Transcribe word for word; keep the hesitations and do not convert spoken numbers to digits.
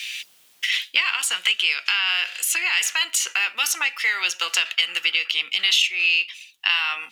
Yeah, awesome. Thank you. Uh, so yeah, I spent uh, most of my career was built up in the video game industry. Um,